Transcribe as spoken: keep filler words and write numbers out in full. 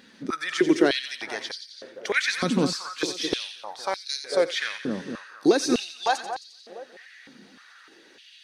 YouTube will try anything to get you. Twitch is much more just chill. So, so chill. Less, less.